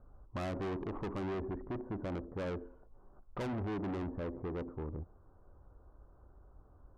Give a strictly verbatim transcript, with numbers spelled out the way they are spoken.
Maar door het offer van Jezus Christus aan het kruis kan heel de mensheid gered worden.